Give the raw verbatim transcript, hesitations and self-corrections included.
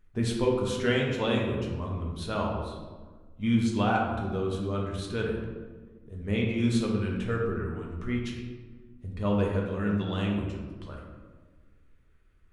They spoke a strange language among themselves, used Latin to those who understood it, and made use of an interpreter when preaching, until they had learned the language of the place.